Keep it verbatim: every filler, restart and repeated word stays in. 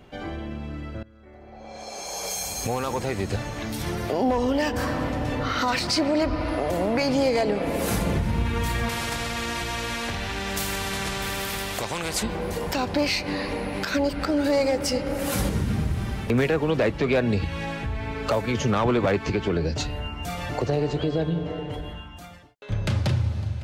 মোহনা কোথায় দিদা? মোহনা হাসছে বলে বেরিয়ে গেল। কখন গেছে? তা বেশ খানিকক্ষণ হয়ে গেছে। এই মেয়েটার কোনো দায়িত্ব জ্ঞান নেই, কাউকে কিছু না বলে বাড়ির থেকে চলে গেছে। কোথায় গেছে কে জানে।